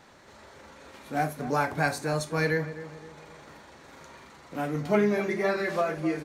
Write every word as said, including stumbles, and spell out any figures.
So that's the black pastel spider. And I've been putting them together, but he is